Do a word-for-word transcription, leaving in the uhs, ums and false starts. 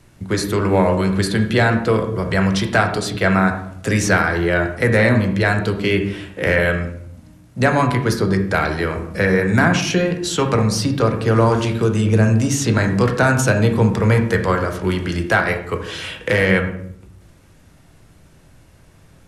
Questo luogo, in questo impianto, lo abbiamo citato, si chiama Trisaia ed è un impianto che, eh, diamo anche questo dettaglio, eh, nasce sopra un sito archeologico di grandissima importanza, ne compromette poi la fruibilità, ecco. Eh,